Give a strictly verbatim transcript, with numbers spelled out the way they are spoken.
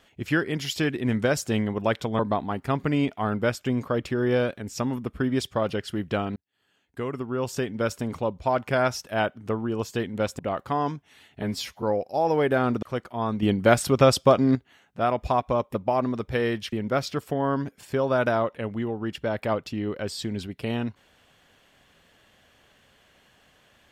If you're interested in investing and would like to learn about my company, our investing criteria, and some of the previous projects we've done, go to the Real Estate Investing Club podcast at the real estate investing dot com and scroll all the way down to the, click on the Invest With Us button. That'll pop up the bottom of the page, the investor form, fill that out, and we will reach back out to you as soon as we can.